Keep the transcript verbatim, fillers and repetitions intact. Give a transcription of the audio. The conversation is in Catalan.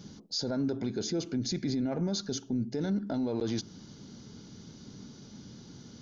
seran d'aplicació els principis i normes que es contenen en la legislació.